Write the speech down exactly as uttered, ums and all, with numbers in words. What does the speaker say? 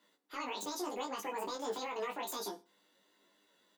However, expansion of the grid westward was abandoned in favor of the northward extension.